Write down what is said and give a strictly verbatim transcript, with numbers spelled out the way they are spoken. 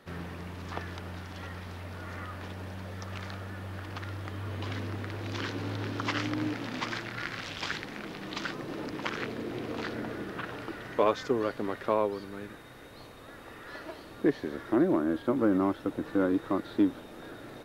But I still reckon my car would have made it. This is a funny one. It's not very nice looking through. You can't see